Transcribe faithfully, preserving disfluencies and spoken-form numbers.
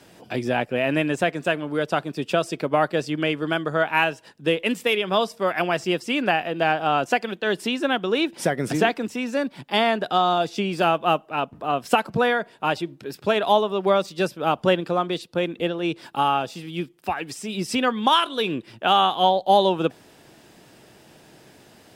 Exactly. And then the second segment, we were talking to Chelsea Cabarcas. You may remember her as the in-stadium host for N Y C F C in that in that uh, second or third season, I believe. Second season. Second season. And uh, she's a, a, a, a soccer player. Uh, she played all over the world. She just uh, played in Colombia. She played in Italy. Uh, she's you, you've seen her modeling uh, all, all over the